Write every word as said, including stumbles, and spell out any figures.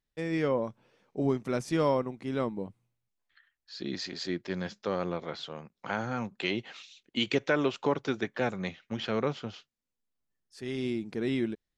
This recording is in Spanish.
medio hubo inflación, un quilombo. Sí, sí, sí, tienes toda la razón. Ah, ok. ¿Y qué tal los cortes de carne? Muy sabrosos. Sí, increíble.